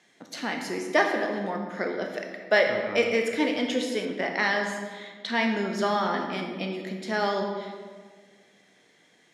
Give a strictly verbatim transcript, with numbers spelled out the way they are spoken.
time. So he's definitely more prolific. But uh-huh. it, it's kind of interesting that as time moves on, and, and you can tell